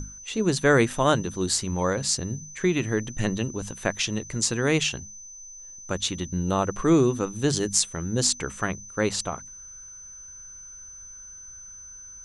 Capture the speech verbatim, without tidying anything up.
She was very fond of Lucy Morris and treated her dependent with affectionate consideration, but she did not approve of visits from Mister Frank Greystock.